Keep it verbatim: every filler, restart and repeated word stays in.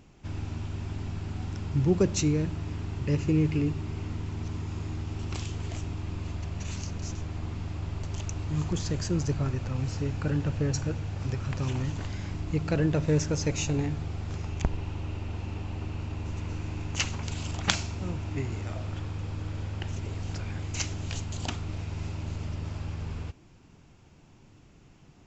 Book अच्छी है definitely, मैं कुछ सेक्शंस दिखा देता हूँ इसे। करंट अफेयर्स का दिखाता हूँ मैं, ये करंट अफेयर्स का सेक्शन है। अबे यार